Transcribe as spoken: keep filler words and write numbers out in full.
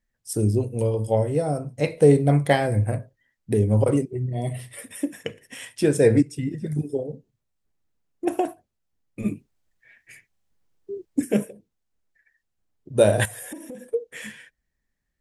sử dụng ờ, gói ờ, ét tê năm k chẳng hạn để mà gọi điện về nhà, chia sẻ vị trí trên Google. Để